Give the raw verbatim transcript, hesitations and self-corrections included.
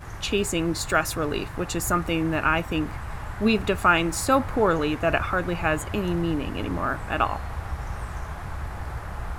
chasing stress relief, which is something that I think we've defined so poorly that it hardly has any meaning anymore at all.